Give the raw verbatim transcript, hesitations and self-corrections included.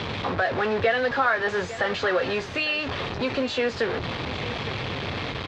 But when you get in the car, this is essentially what you see. You can choose to